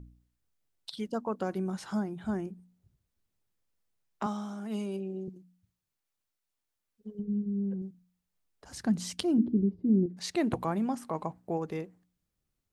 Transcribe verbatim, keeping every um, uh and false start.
聞いたことあります。はい、はい。ああ、ええ、うーん。確かに試験厳しいね。試験とかありますか、学校で？